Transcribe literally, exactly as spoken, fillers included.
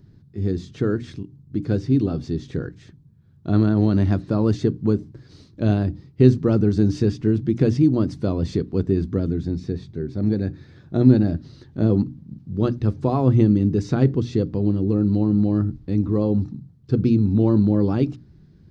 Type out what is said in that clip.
his church because he loves his church. Um, I want to have fellowship with uh, his brothers and sisters because he wants fellowship with his brothers and sisters. I'm gonna, I'm gonna um, want to follow him in discipleship. I want to learn more and more and grow to be more and more like